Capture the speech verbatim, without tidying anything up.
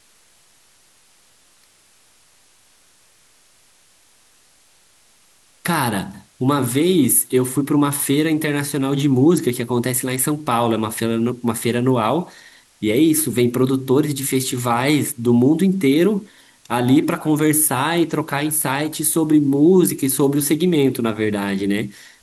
Cara, uma vez eu fui para uma feira internacional de música que acontece lá em São Paulo, é uma feira, anu- uma feira anual, e é isso, vem produtores de festivais do mundo inteiro ali para conversar e trocar insights sobre música e sobre o segmento, na verdade, né?